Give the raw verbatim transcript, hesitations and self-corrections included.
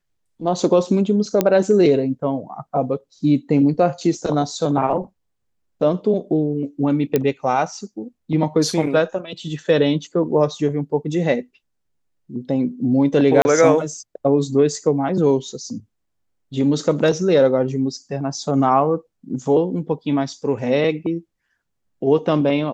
Nossa, eu gosto muito de música brasileira, então acaba que tem muito artista nacional, tanto um, um M P B clássico e uma coisa Sim. completamente diferente que eu gosto de ouvir um pouco de rap. Não tem muita Pô, ligação, legal. mas é os dois que eu mais ouço, assim. De música brasileira, agora de música internacional, eu vou um pouquinho mais pro reggae, ou também